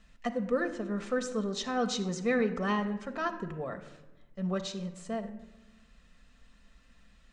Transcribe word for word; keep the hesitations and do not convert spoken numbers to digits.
At the birth of her first little child, she was very glad and forgot the dwarf and what she had said.